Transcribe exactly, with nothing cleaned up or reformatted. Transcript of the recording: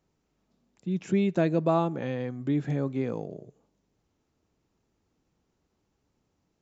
T Three Tigerbalm and Blephagel